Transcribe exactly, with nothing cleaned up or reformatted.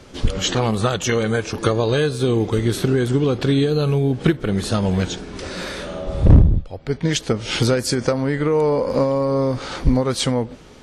Šta vam znači ovaj meč u Kavalezeu, kojeg je Srbija izgubila tri jedan u pripremi samog meča? Opet ništa. Zajcev je tamo igrao, morat ćemo